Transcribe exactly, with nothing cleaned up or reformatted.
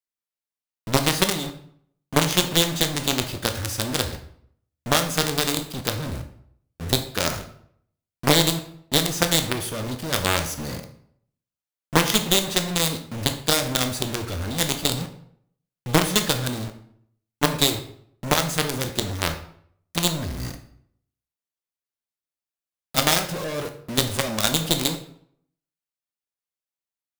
بغسئی منشی پریم چند کی لکھی کتھا سنگرہ مانسروور ایک کی کہانی دھکا میری یعنی سمیر گوسوامی کی آواز میں. منشی پریم چند نے دھکار نام سے دو کہانیاں لکھی ہیں. دوسری کہانی ان کے مانسروور کے بھاگ تین میں ہے. اناتھ اور ودھوا مانی کے لیے